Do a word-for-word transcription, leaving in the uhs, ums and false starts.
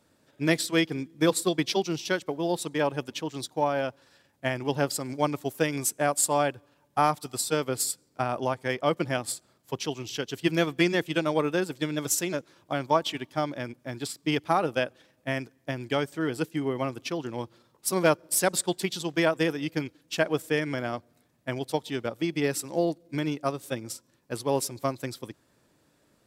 next week, and there'll still be children's church, but we'll also be able to have the children's choir, and we'll have some wonderful things outside after the service, uh, like an open house for children's church. If you've never been there, if you don't know what it is, if you've never seen it, I invite you to come and, and just be a part of that and, and go through as if you were one of the children. Or some of our Sabbath school teachers will be out there that you can chat with them, and, our, and we'll talk to you about V B S and all many other things, as well as some fun things for the